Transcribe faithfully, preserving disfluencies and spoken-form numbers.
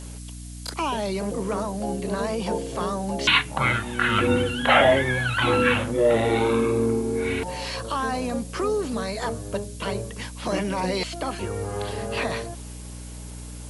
I am ground and I have found I improve my appetite when I stuff you.